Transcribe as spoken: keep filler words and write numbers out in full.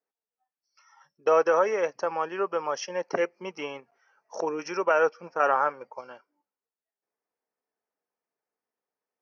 داده‌های احتمالی رو به ماشین تپ میدین، خروجی رو براتون فراهم میکنه.